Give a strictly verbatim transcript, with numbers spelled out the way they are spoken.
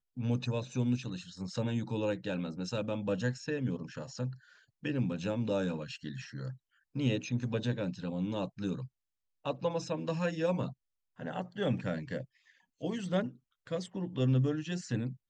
motivasyonlu çalışırsın. Sana yük olarak gelmez. Mesela ben bacak sevmiyorum şahsen. Benim bacağım daha yavaş gelişiyor. Niye? Çünkü bacak antrenmanını atlıyorum. Atlamasam daha iyi ama hani atlıyorum kanka. O yüzden kas gruplarını böleceğiz senin.